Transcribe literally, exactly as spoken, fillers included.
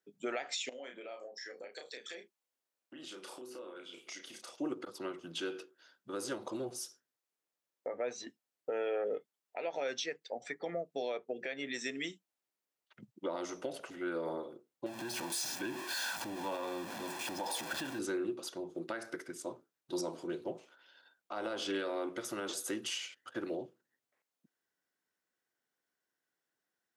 de l'action et de l'aventure. D'accord, t'es prêt? Oui, j'aime trop ça, ouais. Je, je kiffe trop le personnage du Jet. Vas-y, on commence. Bah, vas-y. Euh, alors, euh, Jet, on fait comment pour, pour gagner les ennemis? Bah, je pense que je vais euh, compter sur le six B pour euh, pouvoir surprendre les ennemis parce qu'on ne va pas expecter ça dans un premier temps. Ah là, j'ai euh, le personnage Sage près de moi.